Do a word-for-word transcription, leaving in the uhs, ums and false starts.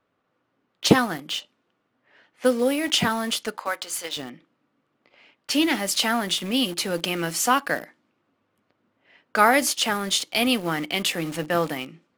Challenge. The lawyer challenged the court decision. Tina has challenged me to a game of soccer. Guards challenged anyone entering the building.